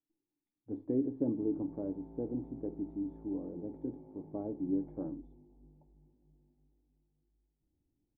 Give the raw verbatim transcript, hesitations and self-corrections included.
The State Assembly comprises seventy deputies who are elected for five-year terms.